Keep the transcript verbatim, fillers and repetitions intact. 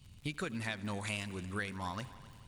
He couldn't have no hand with Grey Molly.